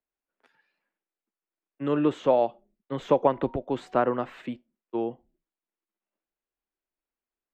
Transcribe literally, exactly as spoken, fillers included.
Non lo so, non so quanto può costare un affitto.